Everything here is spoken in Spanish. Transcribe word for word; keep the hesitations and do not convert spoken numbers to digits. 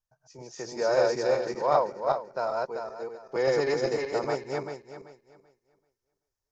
sin necesidad de decir, wow, wow, puede ser ese, amén, amén, amén.